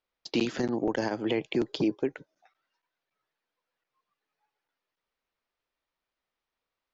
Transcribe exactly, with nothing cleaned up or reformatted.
Stephen would have let you keep it.